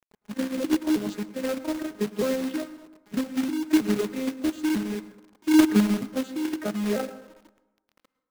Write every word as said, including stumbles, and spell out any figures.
Lo que es posible, lo que no es posible cambiar.